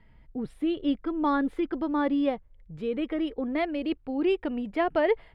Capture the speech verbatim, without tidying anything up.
उस्सी इक मानसिक बमारी ऐ जेह्दे करी उ'न्नै मेरी पूरी कमीजा पर